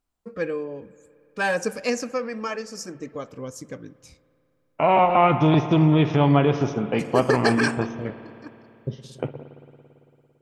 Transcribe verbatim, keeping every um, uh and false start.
pero claro, eso fue, eso fue mi Mario sesenta y cuatro, básicamente. Ah, tuviste un muy feo Mario sesenta y cuatro, maldito sea.